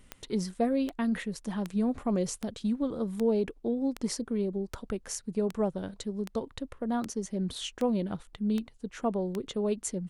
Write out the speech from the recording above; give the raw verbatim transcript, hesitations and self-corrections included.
is very anxious to have your promise that you will avoid all disagreeable topics with your brother till the doctor pronounces him strong enough to meet the trouble which awaits him.